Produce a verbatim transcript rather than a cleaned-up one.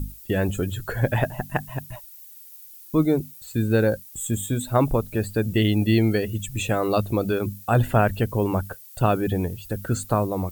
diyen çocuk. Bugün sizlere Süssüz Ham Podcast'te değindiğim ve hiçbir şey anlatmadığım alfa erkek olmak tabirini, işte kız tavlamak,